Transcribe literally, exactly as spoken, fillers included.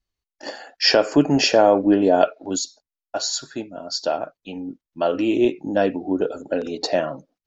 Sharafuddin Shah Wilayat was a Sufi master in Malir neighbourhood of Malir town.